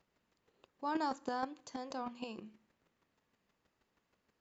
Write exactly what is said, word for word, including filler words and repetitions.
One of them turned on him.